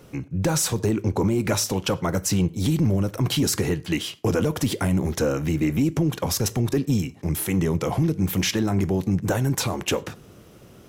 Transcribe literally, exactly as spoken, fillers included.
Das Hotel- und Gourmet-Gastro-Job-Magazin jeden Monat am Kiosk erhältlich. Oder log dich ein unter w w w punkt oscars punkt l i und finde unter hunderten von Stellenangeboten deinen Traumjob.